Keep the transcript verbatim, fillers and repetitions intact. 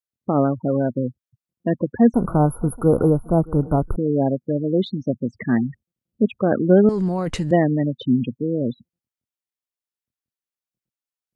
Follow, however, that the present class was greatly affected by periodic revolutions of this kind, which brought little more to them than a change of rulers.